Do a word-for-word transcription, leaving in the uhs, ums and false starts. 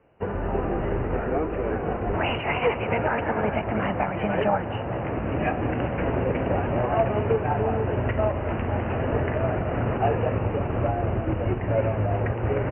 Raise your hand if you've been personally victimized by Regina George. Yeah.